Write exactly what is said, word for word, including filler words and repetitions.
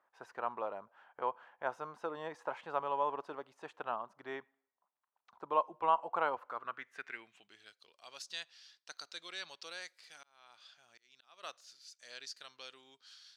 se Scramblerem. Jo? Já jsem se do něj strašně zamiloval v roce dva tisíce čtrnáct, kdy to byla úplná okrajovka v nabídce Triumphu, bych řekl. A vlastně ta kategorie motorek a její návrat z éry Scramblerů